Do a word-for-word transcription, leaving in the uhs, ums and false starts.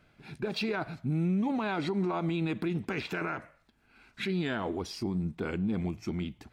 De aceea nu mai ajung la mine prin peșteră. Și eu sunt nemulțumit.